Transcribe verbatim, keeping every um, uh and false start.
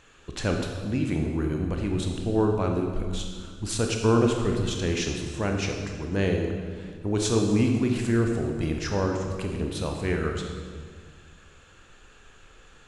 attempt leaving the room, but he was implored by Lupex with such earnest protestations of friendship to remain, and was so weakly fearful of being charged with giving himself airs,